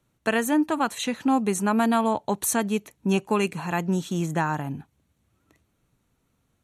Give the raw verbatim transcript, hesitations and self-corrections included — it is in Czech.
Prezentovat všechno by znamenalo obsadit několik hradních jízdáren.